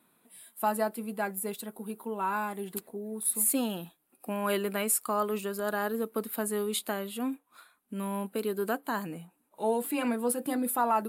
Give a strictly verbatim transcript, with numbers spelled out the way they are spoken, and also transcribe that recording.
fazer atividades extracurriculares do curso? Sim, com ele na escola, os dois horários, eu pude fazer o estágio no período da tarde. Ô, Fiamma, você tinha me falado